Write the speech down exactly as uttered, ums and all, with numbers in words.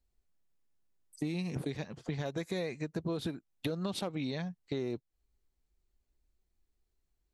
Sí, fija- fíjate que, ¿qué te puedo decir? Yo no sabía que